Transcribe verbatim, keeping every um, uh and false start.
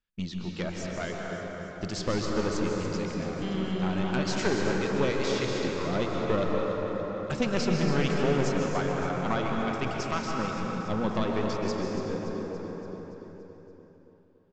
musical guests about the disposability of music now. And, it, and it's true, like, the way it's shifted, right? But I think there's something really formative about that, and I, I think it's fascinating. I want to dive into this with you.